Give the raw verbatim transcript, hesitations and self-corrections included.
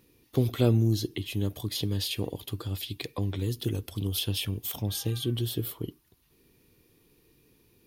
Pomplamoose est une approximation orthographique anglaise de la prononciation française de ce fruit.